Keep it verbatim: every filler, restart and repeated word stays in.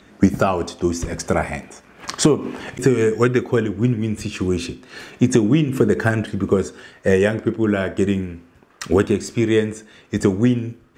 without those extra hands. So it's a, what they call a win-win situation. It's a win for the country because uh, young people are getting work experience. It's a win